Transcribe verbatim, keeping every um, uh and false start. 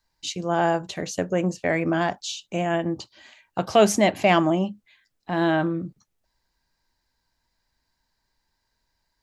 She loved her siblings very much, and a close-knit family. Um,